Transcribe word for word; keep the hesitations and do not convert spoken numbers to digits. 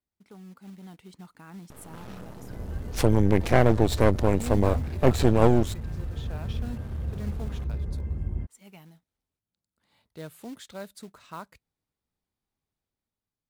Können wir natürlich noch gar nichts sagen. From a mechanical standpoint, from a X and O's. Recherche für den Funkstreifzug. Sehr gerne. Der Funkstreifzug hakt